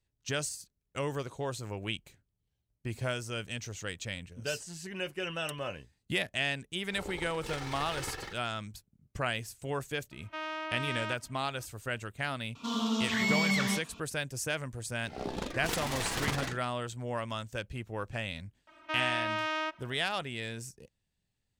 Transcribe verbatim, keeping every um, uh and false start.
just over the course of a week because of interest rate changes. That's a significant amount of money. Yeah, and even if we go with a modest um, price, four fifty, and you know that's modest for Frederick County, it, going from six percent to seven percent, that's almost three hundred dollars more a month that people are paying. And the reality is,